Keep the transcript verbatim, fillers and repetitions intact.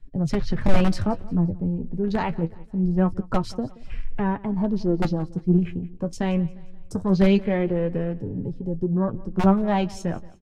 En dan zeggen ze gemeenschap, maar dat bedoelen ze eigenlijk van dezelfde kasten. Uh, en hebben ze dezelfde religie. Dat zijn toch wel zeker de, de, de, weet je, de, de, de belangrijkste